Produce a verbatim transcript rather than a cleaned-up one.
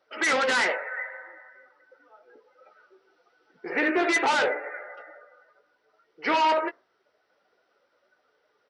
भी हो जाए, जिंदगी भर जो आपने